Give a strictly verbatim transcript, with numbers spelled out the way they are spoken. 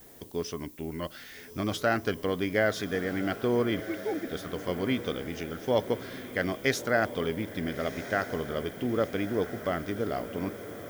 Corso notturno. Nonostante il prodigarsi dei rianimatori, il compito è stato favorito dai vigili del fuoco che hanno estratto le vittime dall'abitacolo della vettura per i due occupanti dell'auto